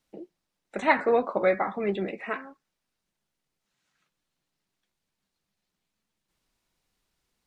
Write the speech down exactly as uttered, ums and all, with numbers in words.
不太合我口味吧，后面就没看了。